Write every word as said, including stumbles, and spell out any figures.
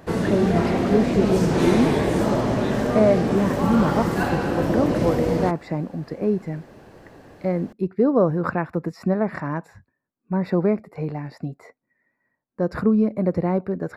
Geen klusje in het doen. En ja, nu maar wachten tot we brood worden en rijp zijn om te eten. En ik wil wel heel graag dat het sneller gaat, maar zo werkt het helaas niet. Dat groeien en dat rijpen, dat